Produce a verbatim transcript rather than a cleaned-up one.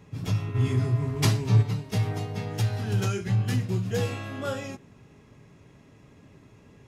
nhiều lời biệt ly buồn đêm mây.